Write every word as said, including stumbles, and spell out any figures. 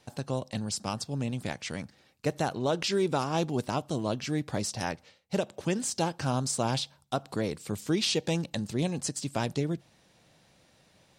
ethical, and responsible manufacturing. Get that luxury vibe without the luxury price tag. Hit up quince.com slash upgrade for free shipping and three sixty-five day return.